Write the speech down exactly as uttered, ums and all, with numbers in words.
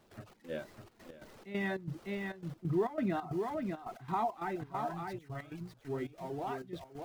Yeah. Yeah. And and growing up, growing up, how I how I trained was a lot just.